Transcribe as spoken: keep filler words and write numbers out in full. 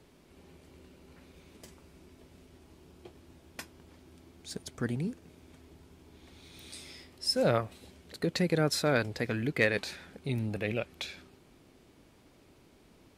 So it's pretty neat. So, let's go take it outside and take a look at it in the daylight.